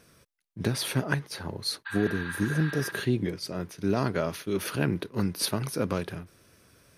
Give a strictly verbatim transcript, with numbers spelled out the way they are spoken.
Das Vereinshaus wurde während des Krieges als Lager für Fremd- und Zwangsarbeiter